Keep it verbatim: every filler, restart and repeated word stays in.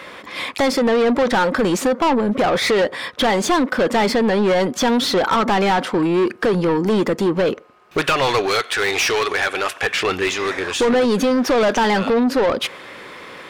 但是能源部长克里斯鲍文表示，转向可再生能源将使澳大利亚处于更有利的地位。我们已经做了大量工作，